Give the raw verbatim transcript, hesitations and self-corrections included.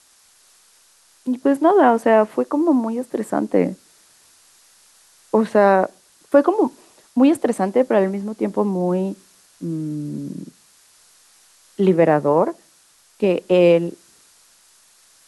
Y pues nada, o sea, fue como muy estresante. O sea, fue como muy estresante, pero al mismo tiempo muy mm, liberador que él